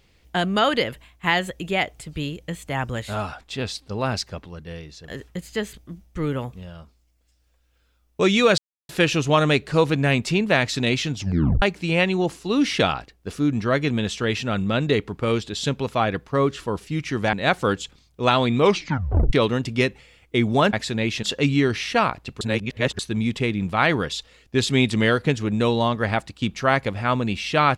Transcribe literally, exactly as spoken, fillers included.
A motive has yet to be established. Ah, just the last couple of days. It's just brutal. Yeah. Well, U S officials want to make covid nineteen vaccinations like the annual flu shot. The Food and Drug Administration on Monday proposed a simplified approach for future vaccine efforts, allowing most children to get a one vaccination a year shot to prevent the mutating virus. This means Americans would no longer have to keep track of how many shots